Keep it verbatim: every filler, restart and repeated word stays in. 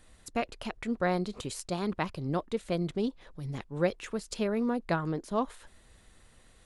Expect Captain Brandon to stand back and not defend me when that wretch was tearing my garments off?